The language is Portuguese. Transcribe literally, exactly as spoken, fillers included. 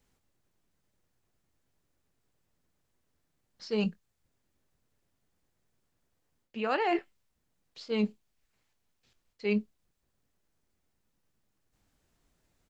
Sim. Pior é. Sim, sim.